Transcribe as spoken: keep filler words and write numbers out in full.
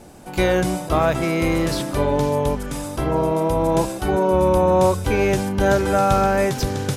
Pahisko, walk, walk in the light,